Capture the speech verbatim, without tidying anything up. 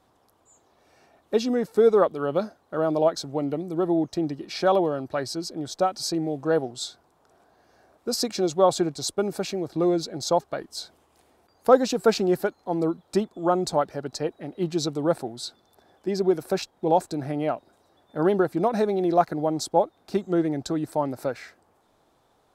As you move further up the river, around the likes of Wyndham, the river will tend to get shallower in places and you'll start to see more gravels. This section is well suited to spin fishing with lures and soft baits. Focus your fishing effort on the deep run type habitat and edges of the riffles. These are where the fish will often hang out. And remember, if you're not having any luck in one spot, keep moving until you find the fish.